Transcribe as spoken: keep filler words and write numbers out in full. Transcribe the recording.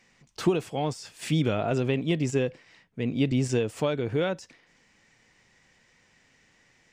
Tour de France Fieber. Also wenn ihr diese, wenn ihr diese Folge hört,